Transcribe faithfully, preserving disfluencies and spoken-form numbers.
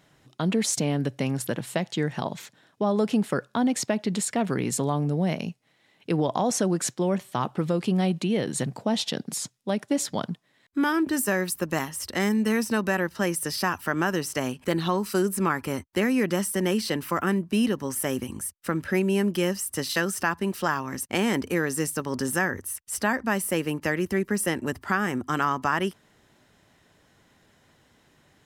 Understand the things that affect your health while looking for unexpected discoveries along the way. It will also explore thought-provoking ideas and questions, like this one. Mom deserves the best, and there's no better place to shop for Mother's Day than Whole Foods Market. They're your destination for unbeatable savings, from premium gifts to show-stopping flowers and irresistible desserts. Start by saving thirty-three percent with Prime on all body...